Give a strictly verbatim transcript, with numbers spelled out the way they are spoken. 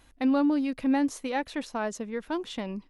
And when will you commence the exercise of your function?